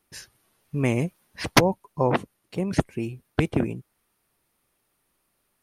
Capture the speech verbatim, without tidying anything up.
May spoke of chemistry between